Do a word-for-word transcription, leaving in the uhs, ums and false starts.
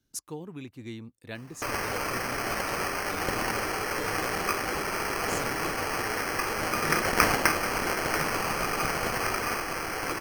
score വിളിക്കുകയും രണ്ട് സ്റ്റണ്ടുകൾ